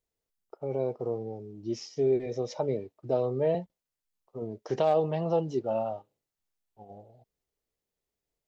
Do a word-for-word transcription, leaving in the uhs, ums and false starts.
그래, 그러면 니스에서 삼 일. 그 다음에, 그러면 그 다음 행선지가, 어,